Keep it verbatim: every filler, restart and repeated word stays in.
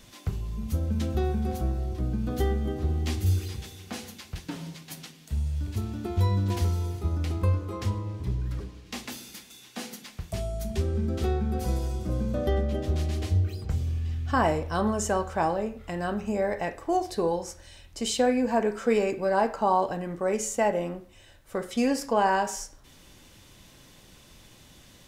Hi, I'm Lizelle Crowley, and I'm here at Cool Tools to show you how to create what I call an embrace setting for fused glass